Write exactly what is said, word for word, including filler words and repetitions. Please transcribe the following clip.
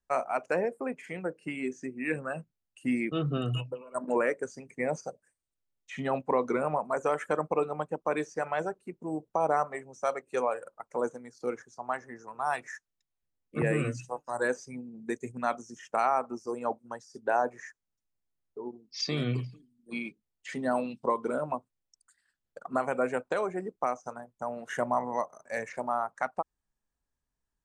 a- até refletindo aqui esses dias, né? Que Uhum. quando eu era moleque, assim, criança, tinha um programa, mas eu acho que era um programa que aparecia mais aqui pro Pará mesmo, sabe? Aquela, aquelas emissoras que são mais regionais, e aí Uhum. só aparecem em determinados estados ou em algumas cidades. Eu lembro Sim. que tinha um programa, na verdade até hoje ele passa, né? Então chamava, é, chama